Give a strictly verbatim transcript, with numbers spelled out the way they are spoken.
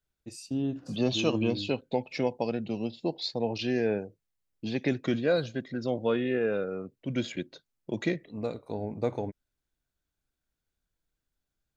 des sites, Bien sûr, bien des... sûr. Tant que tu m'as parlé de ressources, alors j'ai euh, j'ai quelques liens, je vais te les envoyer euh, tout de suite. OK? D'accord, d'accord.